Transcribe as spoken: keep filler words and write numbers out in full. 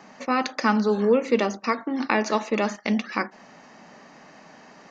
Die Schifffahrt kann sowohl für das Packen als auch für das Entpacken